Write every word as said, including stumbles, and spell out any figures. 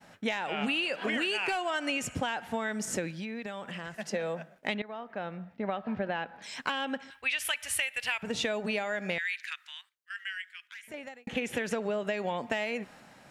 Yeah, uh, we we, we go on these platforms so you don't have to. And you're welcome. You're welcome for that. Um, we just like to say at the top of the show, we are a married couple. We're a married couple. I say that in case there's a will they, won't they.